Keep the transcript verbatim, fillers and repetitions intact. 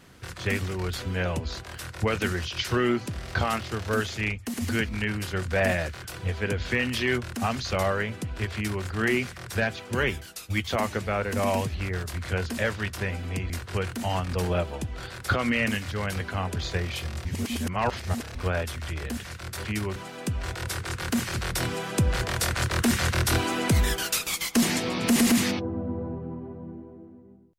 J. Lewis Mills. Whether it's truth, controversy, good news, or bad. If it offends you, I'm sorry. If you agree, that's great. We talk about it all here because everything may be put on the level. Come in and join the conversation. I'm glad you did. If you agree.